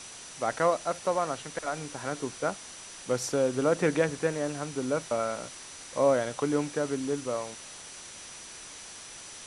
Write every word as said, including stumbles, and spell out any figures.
بعد كده وقفت طبعا عشان كان عندي امتحانات وبتاع. بس دلوقتي رجعت تاني يعني الحمد لله. ف اه يعني كل يوم كده بالليل بقى